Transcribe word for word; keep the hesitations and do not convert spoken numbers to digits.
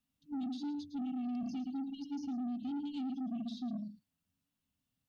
Connexions generalitzades de seguretat i informació.